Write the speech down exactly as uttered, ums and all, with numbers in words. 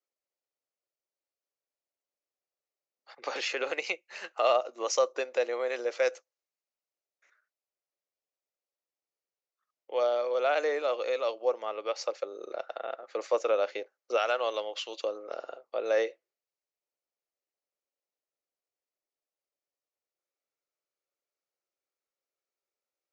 برشلوني؟ آه، اتبسطت أنت اليومين اللي فاتوا. و والأهلي إيه الأخ إيه الأخبار مع اللي بيحصل في ال في الفترة الأخيرة، زعلان والّا مبسوط والّا والّا إيه؟